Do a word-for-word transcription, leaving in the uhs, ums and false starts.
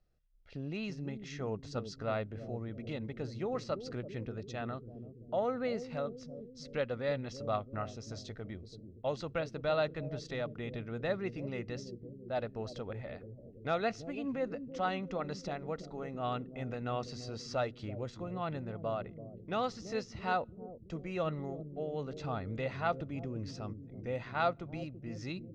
Please make sure to subscribe before we begin, because your subscription to the channel always helps spread awareness about narcissistic abuse. Also press the bell icon to stay updated with everything latest that I post over here. Now let's begin with trying to understand what's going on in the narcissist's psyche, what's going on in their body. Narcissists have to be on move all the time. They have to be doing something. They have to be busy